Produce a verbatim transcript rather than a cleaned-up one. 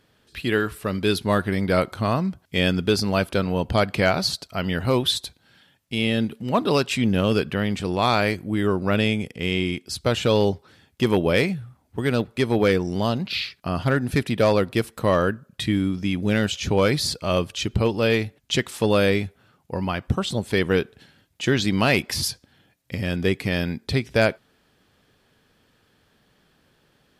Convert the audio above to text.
Peter from biz marketing dot com and the Biz and Life Done Well podcast. I'm your host, and wanted to let you know that during July, we are running a special giveaway. We're going to give away lunch, a one hundred fifty dollars gift card to the winner's choice of Chipotle, Chick-fil-A, or my personal favorite, Jersey Mike's. And they can take that